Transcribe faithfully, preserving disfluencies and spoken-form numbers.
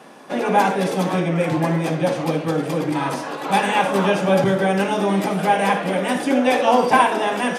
Think about this, I'm thinking maybe one of them Dutch Boy Burgers would be nice. Got an ask for a Dutch Boy Burger, and another one comes right after it, and that's soon there's the whole title of that.